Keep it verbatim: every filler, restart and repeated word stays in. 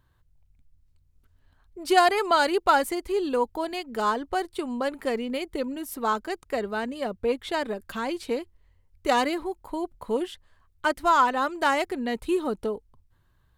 જ્યારે મારી પાસેથી લોકોને ગાલ પર ચુંબન કરીને તેમનું સ્વાગત કરવાની અપેક્ષા રખાય છે ત્યારે હું ખૂબ ખુશ અથવા આરામદાયક નથી હોતો.